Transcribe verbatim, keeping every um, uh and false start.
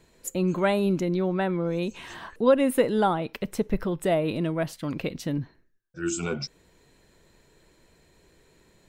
ingrained in your memory. What is it like, a typical day in a restaurant kitchen? There's an